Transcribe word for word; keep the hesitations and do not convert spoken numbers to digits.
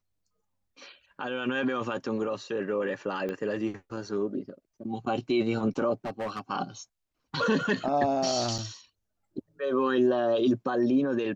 Allora, noi abbiamo fatto un grosso errore, Flavio, te la dico subito. Siamo partiti con troppa poca pasta. Ah, Avevo il, il pallino del